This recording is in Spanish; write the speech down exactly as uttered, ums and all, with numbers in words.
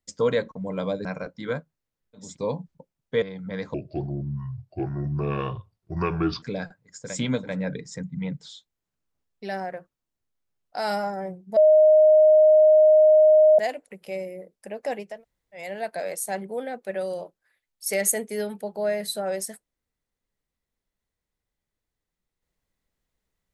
historia como la va de narrativa, me gustó, pero me dejó con, un, con una, una mezcla extraña, sí me extraña de sentimientos. Claro. Ay, voy a ver, porque creo que ahorita no me viene a la cabeza alguna, pero sí he sentido un poco eso a veces